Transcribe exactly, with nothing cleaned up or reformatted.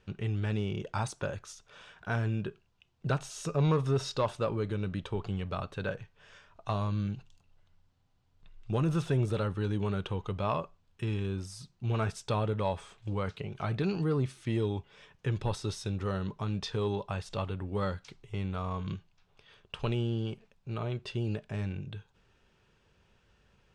in many aspects. And that's some of the stuff that we're going to be talking about today. Um, one of the things that I really want to talk about is when I started off working. I didn't really feel imposter syndrome until I started work in um, twenty nineteen end.